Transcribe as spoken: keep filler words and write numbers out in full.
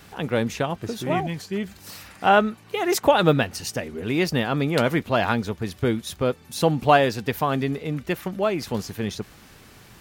And Graham Sharp as well. Good evening, Steve. Um, yeah, it is quite a momentous day, really, isn't it? I mean, you know, every player hangs up his boots, but some players are defined in, in different ways once they finish the